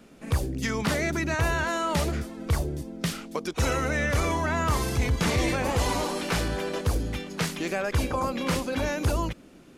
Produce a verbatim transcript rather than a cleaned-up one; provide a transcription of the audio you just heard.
You may be down, but to turn it around, keep moving. You gotta keep on moving and don't